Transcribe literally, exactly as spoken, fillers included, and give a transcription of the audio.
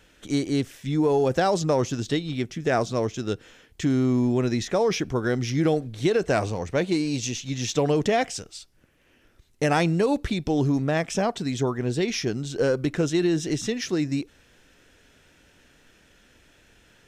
If you owe one thousand dollars to the state, you give two thousand dollars to the to one of these scholarship programs, you don't get one thousand dollars back. You just, you just don't owe taxes. And I know people who max out to these organizations uh, because it is essentially the